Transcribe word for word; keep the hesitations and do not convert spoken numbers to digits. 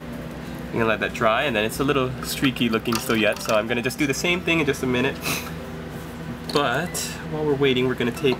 I'm gonna let that dry, and then it's a little streaky looking still yet, so I'm gonna just do the same thing in just a minute. But while we're waiting, we're gonna take